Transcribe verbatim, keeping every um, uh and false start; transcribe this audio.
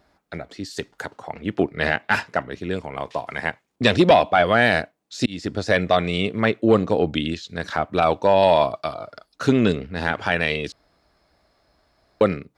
อันดับที่สิบครับของญี่ปุ่นนะฮะอ่ะกลับไปที่เรื่องของเราต่อนะฮะอย่างที่บอกไปว่า สี่สิบเปอร์เซ็นต์ ตอนนี้ไม่อ้วนก็ obese นะครับแล้วก็เอ่อครึ่งหนึ่งนะฮะภายในอ้วน